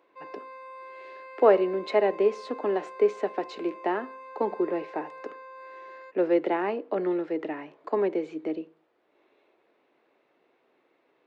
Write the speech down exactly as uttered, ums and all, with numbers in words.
Puoi rinunciare ad esso con la stessa facilità con cui lo hai fatto. Lo vedrai o non lo vedrai, come desideri.